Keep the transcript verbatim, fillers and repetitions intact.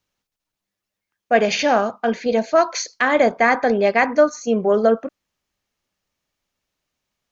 Per això, el Firefox ha heretat el llegat del símbol del processament.